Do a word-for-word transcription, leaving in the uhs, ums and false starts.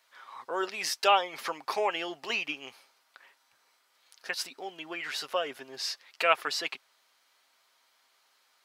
Or at least dying from corneal bleeding. That's the only way to survive in this godforsaken